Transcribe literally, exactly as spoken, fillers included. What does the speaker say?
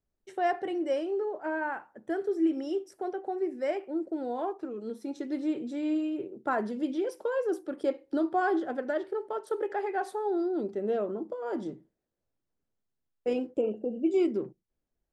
foi aprendendo a tantos limites quanto a conviver um com o outro, no sentido de, de pá, dividir as coisas, porque não pode, a verdade é que não pode sobrecarregar só um, entendeu? Não pode. Tem, tem que ser dividido.